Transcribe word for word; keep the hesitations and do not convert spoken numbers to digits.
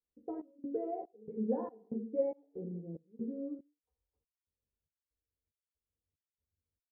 Sọ ni pé èṣù láàbí jẹ́ ènìyàn dúdú.